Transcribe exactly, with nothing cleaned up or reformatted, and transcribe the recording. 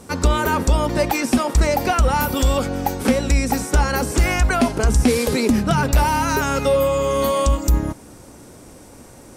Agora vão ter que sofrer calado, feliz estará sempre ou pra sempre largado.